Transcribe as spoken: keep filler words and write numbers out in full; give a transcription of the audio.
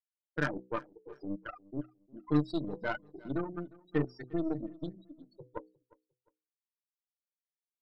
Tra i quattro presentati, il Consiglio d'Arte di Roma scelse quello di Vinci di Sopposto.